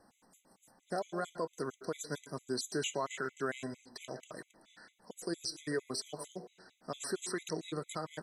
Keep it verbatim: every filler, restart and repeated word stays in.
That will wrap up the replacement of this dishwasher drain tailpipe. Hopefully this video was helpful. Uh, feel free to leave a comment